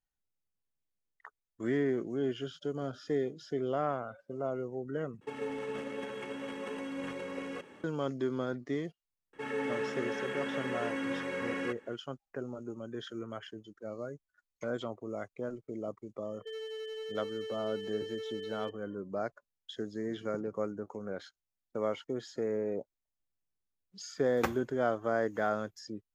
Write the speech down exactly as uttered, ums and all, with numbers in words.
Oui, oui, justement, c'est, c'est là, c'est là le problème. Tellement demandé, donc ces, ces personnes-là, elles sont tellement demandées sur le marché du travail, c'est la raison pour laquelle que la plupart, la plupart des étudiants après le bac se dirigent vers l'école de commerce. C'est parce que c'est, c'est le travail garanti.